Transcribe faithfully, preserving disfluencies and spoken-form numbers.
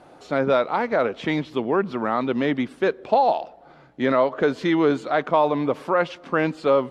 I thought, I got to change the words around to maybe fit Paul, you know, because he was, I call him the Fresh Prince of